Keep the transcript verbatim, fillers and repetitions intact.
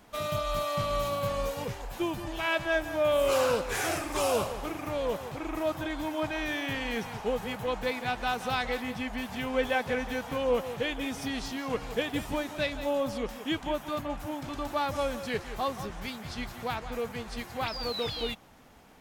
Do Flamengo, Ro, Ro, Rodrigo Muniz, o Vibobeira da zaga, ele dividiu, ele acreditou, ele insistiu, ele foi teimoso e botou no fundo do barbante aos vinte e quatro, vinte e quatro do